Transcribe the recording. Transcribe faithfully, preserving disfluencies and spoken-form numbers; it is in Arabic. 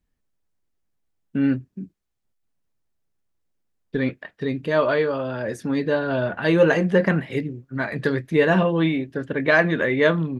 امم ترين... ترينكاو، ايوه اسمه ايه ده. ايوه اللعيب ده كان حلو. أنا... انت بت... يا لهوي انت بترجعني الايام.